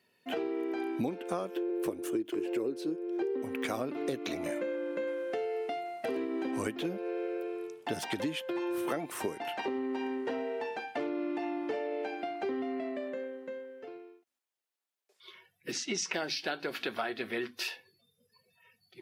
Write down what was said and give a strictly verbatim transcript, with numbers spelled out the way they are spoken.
Mundart von Friedrich Jolze und Karl Ettlinger. Heute das Gedicht Frankfurt. Es ist keine Stadt auf der weiten Welt, die